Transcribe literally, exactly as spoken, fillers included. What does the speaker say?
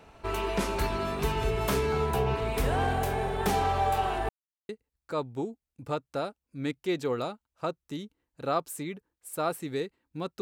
ಕಬ್ಬು, ಭತ್ತ, ಮೆಕ್ಕೆಜೋಳ, ಹತ್ತಿ, ರಾಪ್ಸೀಡ್, ಸಾಸಿವೆ ಮತ್ತು